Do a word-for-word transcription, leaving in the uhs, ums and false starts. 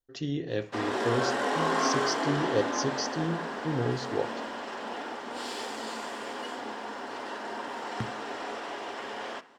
thirty every first, sixty at sixty, who knows what.